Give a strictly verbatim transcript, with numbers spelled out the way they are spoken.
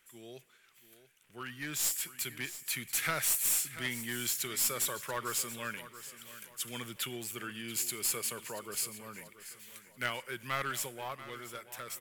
we're used to be, to tests being used to assess our progress in learning. It's one of the tools that are used to assess our progress in learning. Now, it matters a lot whether that test